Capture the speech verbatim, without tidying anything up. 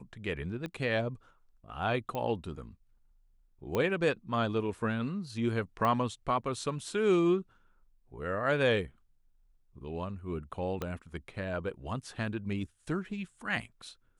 to get into the cab, I called to them, "Wait a bit, my little friends. You have promised Papa some sous. Where are they?" The one who had called after the cab at once handed me thirty francs,